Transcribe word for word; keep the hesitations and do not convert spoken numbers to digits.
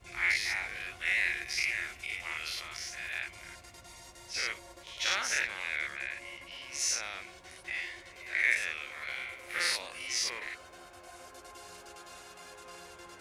I have a way to Sam in those songs that ever. So, Johnson, whatever, he's, um, first of all, he's so